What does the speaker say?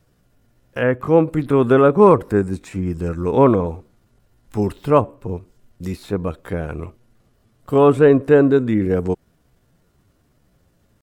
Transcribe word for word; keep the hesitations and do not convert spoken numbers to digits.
È compito della corte deciderlo, o no? Purtroppo, disse Baccano. Cosa intende dire, avvocato?